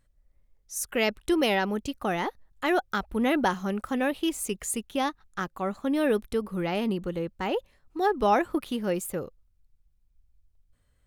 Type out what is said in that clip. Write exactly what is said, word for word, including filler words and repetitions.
স্ক্ৰেপটো মেৰামতি কৰা আৰু আপোনাৰ বাহনখনৰ সেই চিকচিকীয়া, আকৰ্ষণীয় ৰূপটো ঘূৰাই আনিবলৈ পাই মই বৰ সুখী হৈছোঁ।